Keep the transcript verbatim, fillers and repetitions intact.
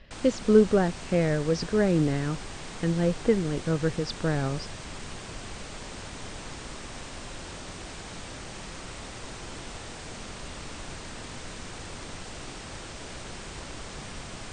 His blue-black hair was gray now, and lay thinly over his brows.